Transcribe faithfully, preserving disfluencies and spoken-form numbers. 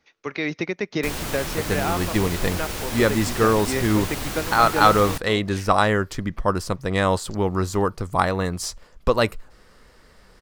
Porque viste que te quieren quitar siempre. Didn't really do anything. You have these girls who, out out of a desire to be part of something else, will resort to violence. But like,